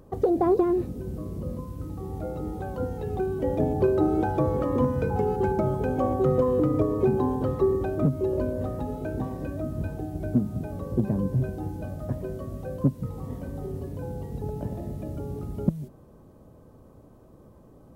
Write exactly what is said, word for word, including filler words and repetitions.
Trên tán răng. Cầm thế.